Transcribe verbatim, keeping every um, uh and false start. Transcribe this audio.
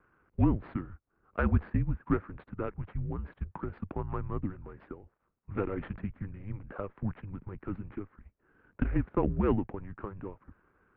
Well, sir, I would say with reference to that which you once did press upon my mother and myself, that I should take your name and have fortune with my cousin Geoffrey, that I have thought well upon your kind offer.